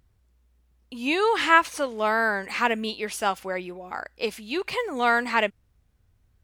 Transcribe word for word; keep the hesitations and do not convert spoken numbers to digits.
you have to learn how to meet yourself where you are. If you can learn how to